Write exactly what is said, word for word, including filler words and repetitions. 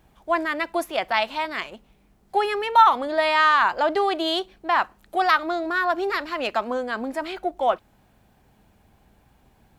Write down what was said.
วันนั้นนะกูเสียใจแค่ไหนกูยังไม่บอกมึงเลยอะแล้วดูดิแบบกูรักมึงมากแล้วพี่นันทำอย่างกับมึงอะมึงจะไม่ให้กูโกรธ